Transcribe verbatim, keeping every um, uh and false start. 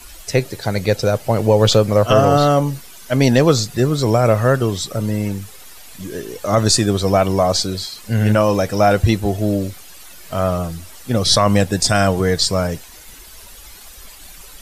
take to kind of get to that point? What were some of the hurdles? Um, I mean, there was there was a lot of hurdles. I mean, obviously there was a lot of losses. Mm-hmm. You know, like a lot of people who, um, you know, saw me at the time where it's like,